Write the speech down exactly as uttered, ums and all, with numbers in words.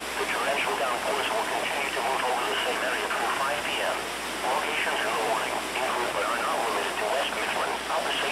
The torrential downpours will continue to move over the same area through five p m Locations in the warning include but are not limited to West Midland, Upper Saint